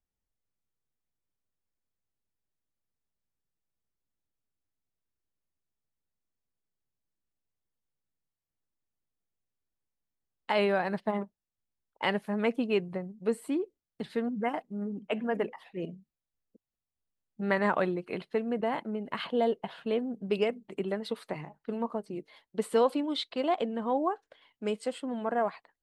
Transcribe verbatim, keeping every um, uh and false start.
ايوه انا فاهم. انا فاهماكي جدا. بصي، الفيلم ده من اجمد الافلام. ما انا هقولك الفيلم ده من احلى الافلام بجد اللي انا شفتها، فيلم خطير. بس هو في مشكلة ان هو ما يتشافش من مرة واحدة.